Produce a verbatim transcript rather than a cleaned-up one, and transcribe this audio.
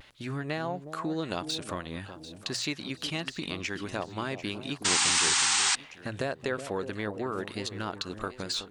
You are now cool enough, Sophronia, to see that you can't be injured without my being equally injured, and that therefore the mere word is not to the purpose.